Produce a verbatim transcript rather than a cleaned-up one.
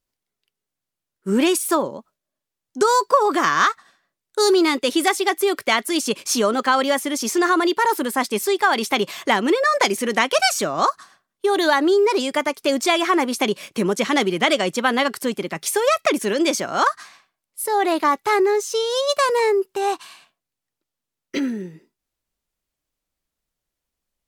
嬉しそう？どこが？海なんて日差しが強くて暑いし、潮の香りはするし、砂浜にパラソルさしてスイカ割りしたり、ラムネ飲んだりするだけでしょ？夜はみんなで浴衣着て打ち上げ花火したり、手持ち花火で誰が一番長くついてるか競い合ったりするんでしょ？それが楽しいだなんて。